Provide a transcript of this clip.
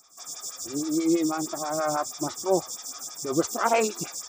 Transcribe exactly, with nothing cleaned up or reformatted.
Ini mantap mas bro, udah besar.